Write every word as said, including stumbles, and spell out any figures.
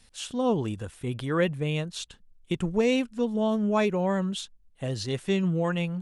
Slowly the figure advanced. It waved the long white arms, as if in warning.